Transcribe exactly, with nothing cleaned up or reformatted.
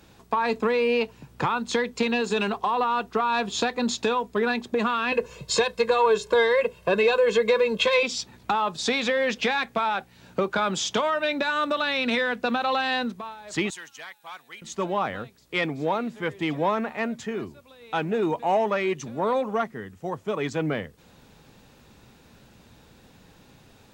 By three, Concertina's in an all-out drive, second still, three lengths behind. Set to go is third, and the others are giving chase of Caesar's Jackpot, who comes storming down the lane here at the Meadowlands by... Caesar's Jackpot reached the wire in one fifty-one and two, a new all-age world record for fillies and mares.